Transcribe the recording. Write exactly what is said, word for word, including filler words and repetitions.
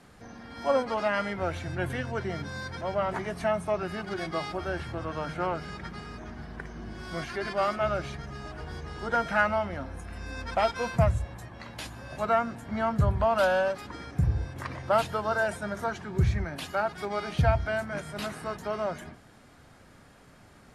خودم دور همی باشیم، رفیق بودیم، ما با هم دیگه چند سال رفیق بودیم، با خودش با داداشاش مشکلی با هم نداشتیم. بودم تنها میام، بعد گفت پس خودم میام دنباله، بعد دوباره اسمساش تو گوشیمه، بعد دوباره شب بهم اسمس داد داداش